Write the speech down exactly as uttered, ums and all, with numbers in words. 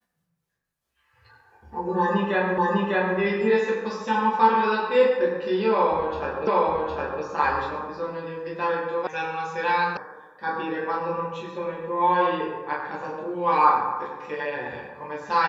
Monica, Monica, mi devi dire se possiamo farlo da te perché io, cioè, io, cioè, lo sai, ho bisogno di invitare Giovanni a una serata, capire quando non ci sono i tuoi a casa tua, perché come sai